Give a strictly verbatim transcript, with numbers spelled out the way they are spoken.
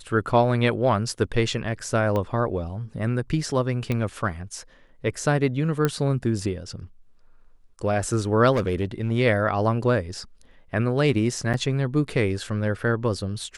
recalling at once the patient exile of Hartwell and the peace-loving King of France, excited universal enthusiasm. Glasses were elevated in the air à l'anglaise, and the ladies, snatching their bouquets from their fair bosoms,